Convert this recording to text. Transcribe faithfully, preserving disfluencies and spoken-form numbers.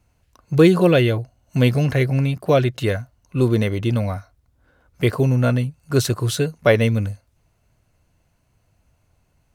बै गलायाव मैगं-थाइगंनि क्वालिटिया लुबैनाय बायदि नङा, बेखौ नुनानै गोसोखौसो बायनाय मोनो।